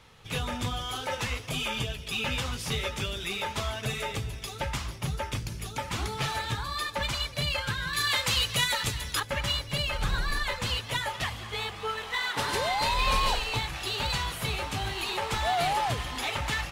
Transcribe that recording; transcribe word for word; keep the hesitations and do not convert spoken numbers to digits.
कमाल रे की अखियों से गोली मारे अपनी दीवानी का अपनी दीवानी का करते बुरा हाल अखियों से गोली मारे लड़का